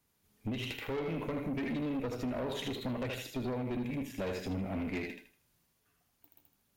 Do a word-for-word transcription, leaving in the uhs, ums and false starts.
Nicht folgen konnten wir Ihnen, was den Ausschluss von rechtsbesorgenden Dienstleistungen angeht.